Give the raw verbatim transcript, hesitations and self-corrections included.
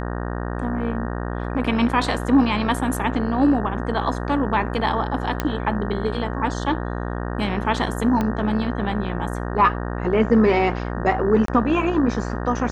تمام. لكن ما ينفعش اقسمهم، يعني مثلا ساعات النوم وبعد كده افطر وبعد كده اوقف اكل لحد بالليل اتعشى، يعني ما ينفعش اقسمهم تمانية وتمانية مثلا. لا لازم، والطبيعي مش ال ستاشر